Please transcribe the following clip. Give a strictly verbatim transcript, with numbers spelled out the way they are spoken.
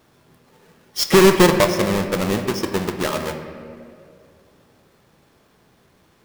Skeletor passa momentaneamente al secondo piano.